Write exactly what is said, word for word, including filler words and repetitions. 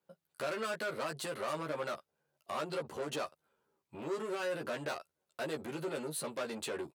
కరనాట రాజ్య రామరమణ, ఆంధ్ర భోజ, మూరురాయర గండ అనే బిరుదులను సంపాదించాడు.